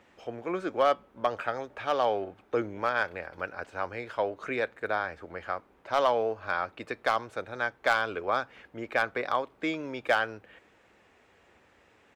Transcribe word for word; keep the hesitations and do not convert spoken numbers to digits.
ผมก็รู้สึกว่าบางครั้งถ้าเราตึงมากเนี่ยมันอาจจะทำให้เขาเครียดก็ได้ถูกไหมครับถ้าเราหากิจกรรมสันทนาการหรือว่ามีการไปเอาท์ติ้งมีการ